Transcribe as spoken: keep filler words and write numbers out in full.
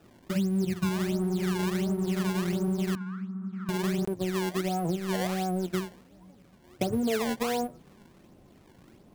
सभी लोगों को